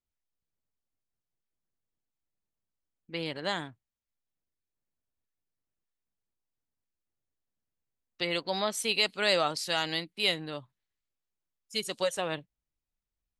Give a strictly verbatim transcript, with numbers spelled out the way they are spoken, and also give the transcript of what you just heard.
¿Verdad? Pero ¿cómo así que prueba? O sea, no entiendo. Sí, se puede saber.